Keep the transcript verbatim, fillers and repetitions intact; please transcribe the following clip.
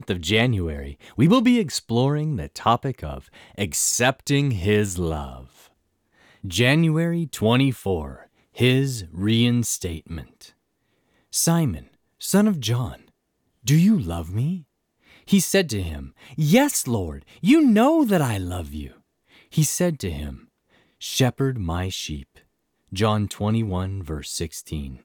of January, we will be exploring the topic of accepting His love. January twenty-fourth, His reinstatement. Simon, son of John, do you love me? He said to him, Yes, Lord, you know that I love you. He said to him, Shepherd my sheep. John twenty-one, verse sixteen.